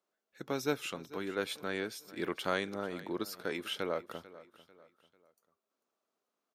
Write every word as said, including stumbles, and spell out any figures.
Chyba zewsząd, bo i leśna jest, i ruczajna, i górska, i wszelaka.